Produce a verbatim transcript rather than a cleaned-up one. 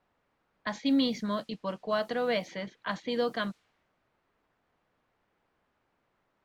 Asimismo, y por cuatro veces, ha sido campeón